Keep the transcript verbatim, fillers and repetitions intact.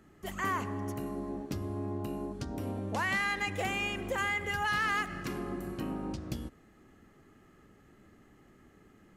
To act. When it came time to act,